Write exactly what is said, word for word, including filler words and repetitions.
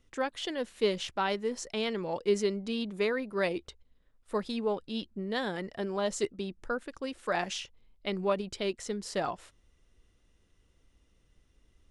destruction of fish by this animal is indeed very great, for he will eat none unless it be perfectly fresh, and what he takes himself.